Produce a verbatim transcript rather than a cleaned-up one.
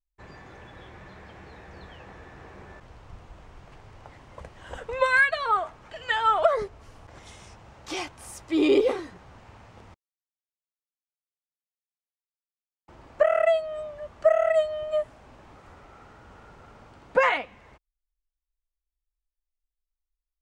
Myrtle! No! Get speed! Bring! Bring! Bang!